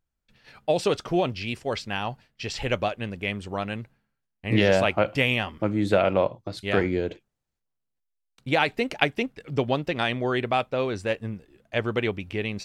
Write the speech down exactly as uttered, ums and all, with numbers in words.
Also, it's cool on GeForce Now. Just hit a button and the game's running. And you're yeah, just like, I, damn. I've used that a lot. That's yeah. pretty good. Yeah, I think I think the one thing I'm worried about, though, is that in, everybody will be getting